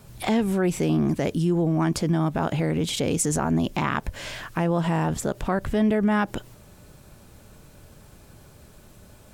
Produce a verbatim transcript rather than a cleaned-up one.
everything that you will want to know about Heritage Days is on the app. I will have the park vendor map